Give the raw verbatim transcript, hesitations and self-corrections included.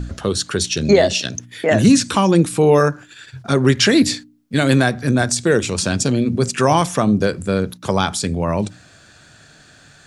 post-Christian yes. nation. Yes. And he's calling for a retreat, you know, in that in that spiritual sense. I mean, withdraw from the, the collapsing world.